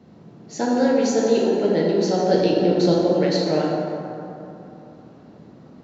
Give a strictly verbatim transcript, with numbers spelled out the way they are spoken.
Sumner recently opened A New Salted Egg Yolk Sotong Restaurant